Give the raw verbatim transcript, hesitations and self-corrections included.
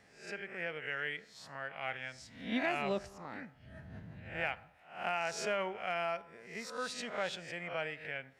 typically have a very smart audience. You guys um, look smart. Yeah. Uh, so uh, these first two questions anybody can